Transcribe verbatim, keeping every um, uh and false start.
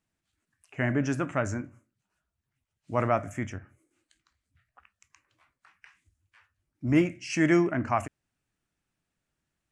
Cambridge is the present. What about the future? Meat, shudu, and coffee.